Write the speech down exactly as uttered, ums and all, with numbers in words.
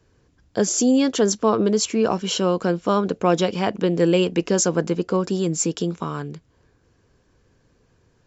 A senior Transport Ministry official confirmed the project had been delayed because of A difficulty in seeking funds